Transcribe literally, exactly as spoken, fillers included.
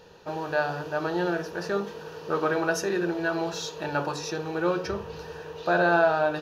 La, la mañana de la expresión, luego corremos la serie, terminamos en la posición número ocho para